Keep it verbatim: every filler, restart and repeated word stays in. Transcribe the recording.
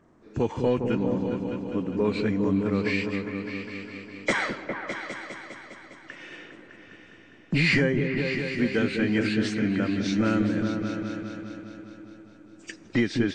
Pochodną od Bożej mądrości. Dzisiaj wydarzenie wszystkim nam znane. Diecezja